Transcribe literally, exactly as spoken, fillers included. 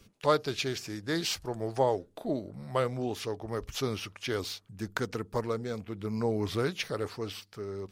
toate aceste idei se promovau cu mai mult sau cu mai puțin succes de către Parlamentul din nouăzeci, care a fost